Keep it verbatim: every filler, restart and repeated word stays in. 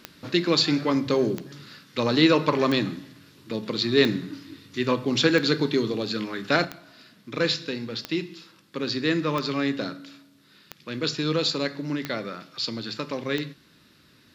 L'article cinquanta-u de la Llei del Parlament, del President i del Consell Executiu de la Generalitat resta investit President de la Generalitat. La investidura serà comunicada a Sa Majestat el Rei